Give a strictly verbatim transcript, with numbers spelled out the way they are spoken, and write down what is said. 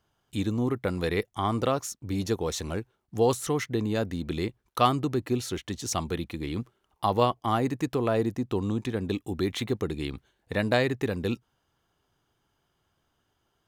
ഇരുന്നൂറ് ടൺ വരെ anthrax ബീജകോശങ്ങൾ Vozrozhdeniya ദ്വീപിലെ കാന്തുബെക്കിൽ സൃഷ്ടിച്ച് സംഭരിക്കുകയും അവ ആയിരത്തി തൊള്ളായിരത്തി തൊണ്ണൂറ്റിരണ്ടിൽ ഉപേക്ഷിക്കപ്പെടുകയും രണ്ടായിരത്തി രണ്ടിൽ